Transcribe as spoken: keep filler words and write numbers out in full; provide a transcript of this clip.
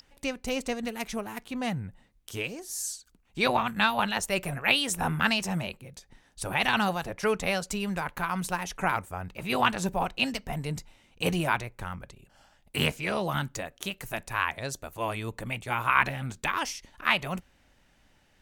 taste of intellectual acumen. Guess? You won't know unless they can raise the money to make it. So head on over to truetalesteam.com slash crowdfund if you want to support independent, idiotic comedy. If you want to kick the tires before you commit your hard-earned dosh, I don't